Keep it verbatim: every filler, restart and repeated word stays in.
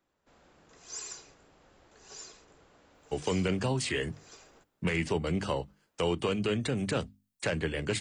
风灯高悬，每座门口都端端正正站着两个